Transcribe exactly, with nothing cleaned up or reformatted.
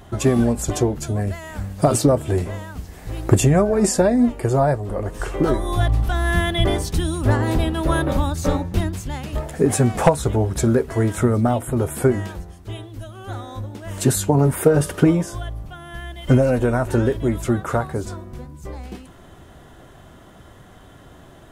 Jim wants to talk to me. That's lovely. But do you know what he's saying? Because I haven't got a clue. It's impossible to lip read through a mouthful of food. Just swallow first, please. And then I don't have to lip read through crackers.